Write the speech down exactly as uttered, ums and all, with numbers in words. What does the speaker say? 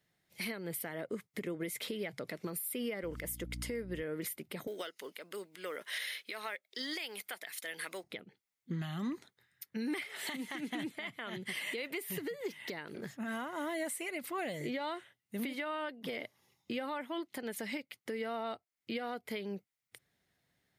hennes så här upproriskhet och att man ser olika strukturer och vill sticka hål på olika bubblor. Jag har längtat efter den här boken. Men... Men, men jag är besviken. Ja, jag ser det på dig. Ja, för jag, jag har hållit henne så högt och jag, jag har tänkt